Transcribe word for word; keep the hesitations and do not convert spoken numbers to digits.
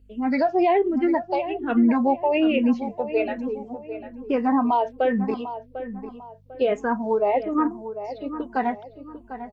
हाँ बिकॉज यार मुझे लगता है कि हम लोगों को ही इनिशिएटिव लेना चाहिए कि अगर हम आस पास देख कि ऐसा हो रहा है तो हम चीज को करेक्ट